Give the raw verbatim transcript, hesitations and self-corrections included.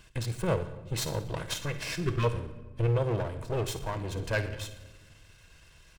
As he fell, he saw a black strength shoot above him, and another line close upon his antagonist.